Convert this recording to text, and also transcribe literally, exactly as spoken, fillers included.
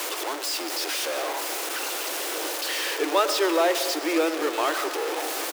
wants you to fail. It wants your life to be unremarkable.